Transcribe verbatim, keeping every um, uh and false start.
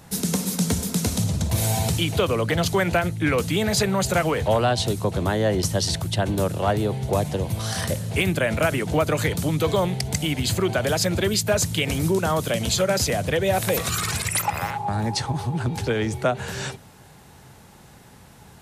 Y todo lo que nos cuentan lo tienes en nuestra web. Hola, soy Coquemaya y estás escuchando Radio cuatro G. Entra en radio cuatro g punto com y disfruta de las entrevistas que ninguna otra emisora se atreve a hacer. Han hecho una entrevista